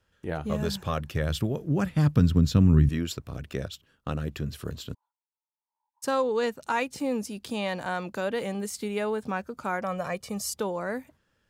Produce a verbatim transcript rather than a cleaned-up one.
yeah. Yeah. of this podcast. What, what happens when someone reviews the podcast on iTunes, for instance? So with iTunes, you can um, go to In the Studio with Michael Card on the iTunes store,